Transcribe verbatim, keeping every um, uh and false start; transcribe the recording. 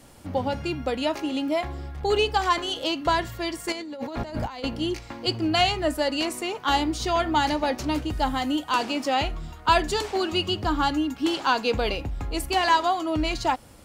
बहुत ही बढ़िया फीलिंग है। पूरी कहानी एक बार फिर से लोगों तक आएगी एक नए नज़रिए से। आई एम श्योर मानव अर्चना की कहानी आगे जाए, अर्जुन पूर्वी की कहानी भी आगे बढ़े। इसके अलावा उन्होंने